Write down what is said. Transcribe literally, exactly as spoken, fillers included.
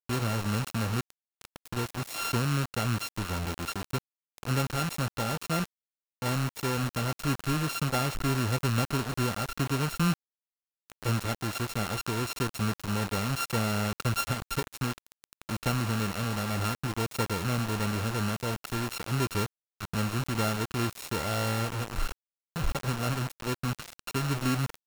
viertausend Menschen noch mit. Das ist schon eine ganz besondere Geschichte. Und dann kam es nach Deutschland und ähm, dann hat Phil Phillips zum Beispiel die Heavy Metal Idee aufgegriffen und hat die sicher ausgerüstet mit modernster Konzerttechnik. Ich kann mich an den einen oder anderen harten Geburtstag erinnern, wo dann die Heavy Metal Series endete. Und dann sind die da wirklich äh, in Land und Brücken stehen geblieben